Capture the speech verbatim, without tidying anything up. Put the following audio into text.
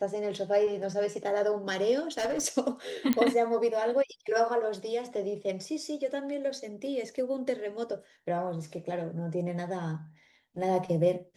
estás en el sofá y no sabes si te ha dado un mareo, ¿sabes? O, o se ha movido algo y luego a los días te dicen, sí, sí, yo también lo sentí, es que hubo un terremoto. Pero vamos, es que claro, no tiene nada, nada que ver.